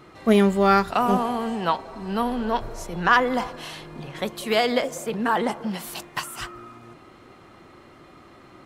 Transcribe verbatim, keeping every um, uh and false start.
Voyons voir. Oh non, non, non, c'est mal. Les rituels, c'est mal. Ne faites pas ça.